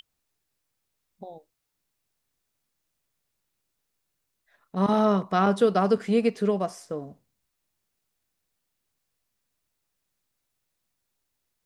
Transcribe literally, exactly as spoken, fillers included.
어. 아, 맞아. 나도 그 얘기 들어봤어.